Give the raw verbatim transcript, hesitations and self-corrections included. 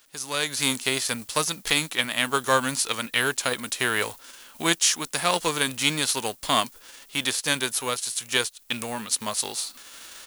His legs he encased in pleasant pink and amber garments of an airtight material, which, with the help of an ingenious little pump, he distended so as to suggest enormous muscles.